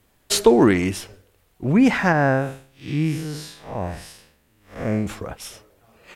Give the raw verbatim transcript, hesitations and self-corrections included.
stories, we have Jesus for us.